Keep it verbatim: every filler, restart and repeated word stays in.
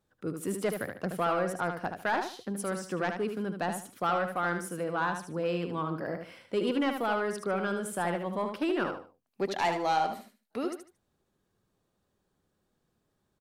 Boots is different. Their flowers are cut fresh and sourced directly from the best flower farms, so they last way longer. They even have flowers grown on the side of a volcano, which I love. Boots